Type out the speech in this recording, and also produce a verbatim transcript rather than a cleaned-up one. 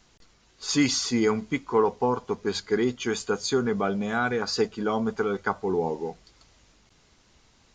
Sissi è un piccolo porto peschereccio e stazione balneare a sei chilometri dal capoluogo.